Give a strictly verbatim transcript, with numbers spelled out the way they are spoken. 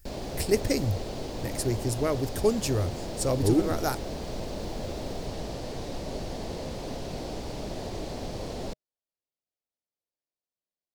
Clipping next week as well with Conjurer. So I'll be talking Ooh. about that.